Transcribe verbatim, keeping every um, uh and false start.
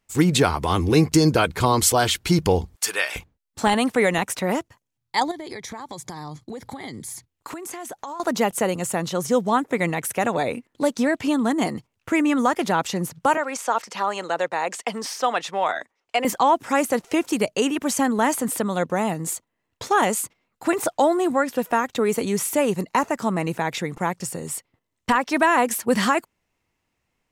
Free job on linkedin.com slash people today. Planning for your next trip? Elevate your travel style with Quince. Quince has all the jet-setting essentials you'll want for your next getaway, like European linen, premium luggage options, buttery soft Italian leather bags, and so much more. And is all priced at fifty to eighty percent less than similar brands. Plus, Quince only works with factories that use safe and ethical manufacturing practices. Pack your bags with high